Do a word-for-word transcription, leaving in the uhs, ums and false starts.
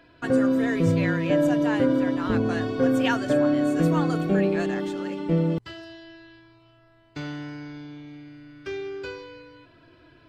Ones are very scary, and sometimes they're not, but let's see how this one is. This one looks pretty good, actually.